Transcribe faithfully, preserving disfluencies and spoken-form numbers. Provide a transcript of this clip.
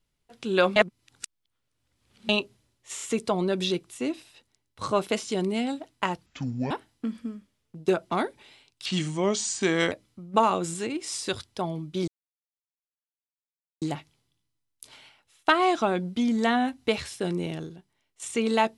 là, c'est ton objectif professionnel à toi, mm-hmm. de un, qui va se baser sur ton bilan. Faire un bilan personnel, c'est la